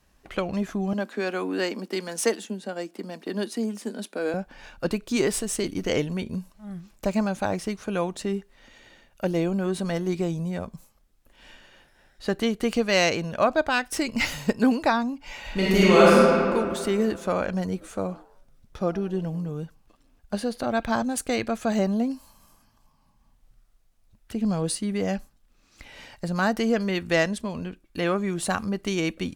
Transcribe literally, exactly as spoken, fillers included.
ploven i fugen og kører derud af med det, man selv synes er rigtigt. Man bliver nødt til hele tiden at spørge. Og det giver sig selv i det almene. Mm. Der kan man faktisk ikke få lov til at lave noget, som alle ikke er enige om. Så det, det kan være en op ad bakke ting nogle gange, men det er jo også en god sikkerhed for, at man ikke får påduttet nogen noget. Og så står der partnerskaber for handling. Det kan man jo sige, vi er. Altså meget af det her med verdensmålene laver vi jo sammen med D A B,